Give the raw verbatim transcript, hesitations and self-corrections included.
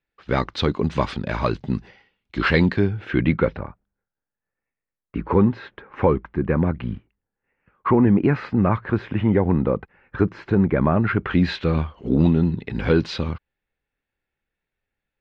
Werkzeug und Waffen erhalten, Geschenke für die Götter. Die Kunst folgte der Magie. Schon im ersten nachchristlichen Jahrhundert ritzten germanische Priester Runen in Hölzer,